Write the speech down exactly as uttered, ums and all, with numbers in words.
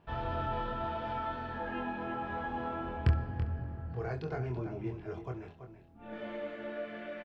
Por alto también voy muy bien en los córneres.